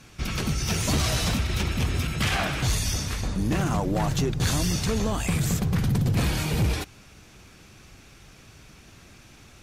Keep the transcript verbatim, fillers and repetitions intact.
Now watch it come to life.